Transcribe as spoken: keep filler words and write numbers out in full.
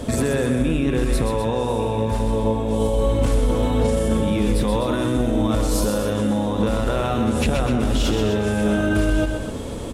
زمیر تا یه تار مو از سر مادرم کم نشه.